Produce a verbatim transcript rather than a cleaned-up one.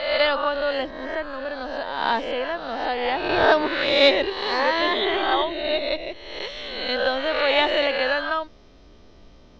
Pero cuando les puse el nombre no, a Sheila no sabía que era mujer. Entonces pues ya se le quedó el nombre.